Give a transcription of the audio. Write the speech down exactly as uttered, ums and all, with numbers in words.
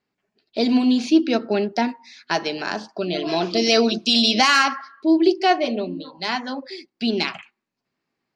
El municipio cuenta además con el monte de utilidad pública denominado Pinar.